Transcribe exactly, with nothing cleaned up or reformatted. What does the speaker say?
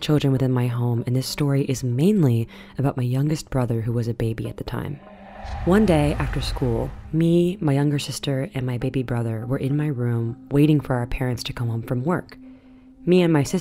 children within my home, and this story is mainly about my youngest brother who was a baby at the time. One day after school, me, my younger sister, and my baby brother were in my room waiting for our parents to come home from work. Me and my sister